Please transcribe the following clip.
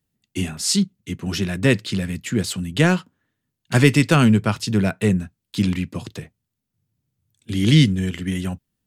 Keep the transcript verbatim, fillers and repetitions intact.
et ainsi éponger la dette qu'il avait eue à son égard, avait éteint une partie de la haine qu'il lui portait. Lily, ne lui ayant